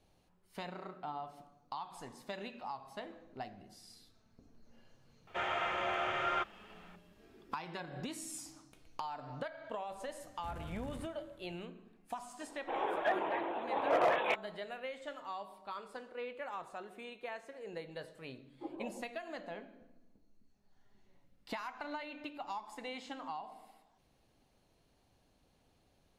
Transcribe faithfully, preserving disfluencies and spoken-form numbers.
fer, uh, oxides, ferric oxide like this. Either this or that process are used in first step of contact method for the generation of concentrated or sulfuric acid in the industry. In second method, catalytic oxidation of